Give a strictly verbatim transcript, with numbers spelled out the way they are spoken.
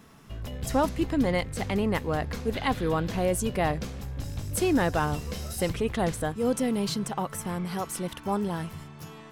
twelve p per minute to any network with everyone pay-as-you-go. T-Mobile. Simply closer. Your donation to Oxfam helps lift one life.